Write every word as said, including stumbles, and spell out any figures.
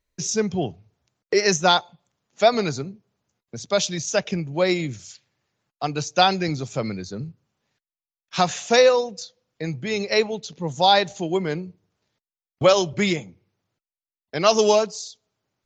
is simple. It is that feminism, especially second wave understandings of feminism, have failed in being able to provide for women well-being. In other words,